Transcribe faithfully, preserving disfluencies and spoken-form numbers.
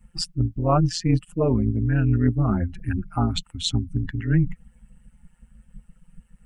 As the blood ceased flowing, the man revived and asked for something to drink.